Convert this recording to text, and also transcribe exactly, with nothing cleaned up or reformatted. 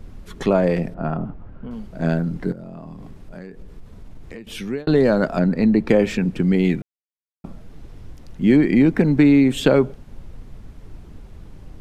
clay, uh, mm. and uh, I, it's really a, an indication to me that you you can be so